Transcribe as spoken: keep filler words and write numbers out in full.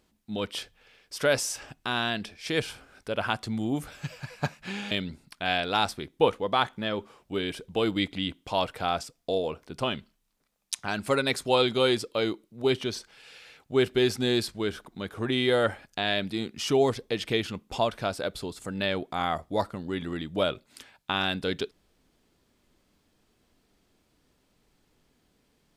much stress and shit that I had to move um, uh, last week. But we're back now with bi-weekly podcasts all the time. And for the next while, guys, I wish just with business, with my career, um, doing short educational podcast episodes for now are working really, really well. And I just